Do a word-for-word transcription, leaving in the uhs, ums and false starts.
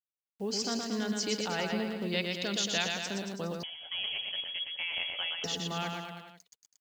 Russland finanziert eigene Projekte und stärkt seine proeuropäischen Markt.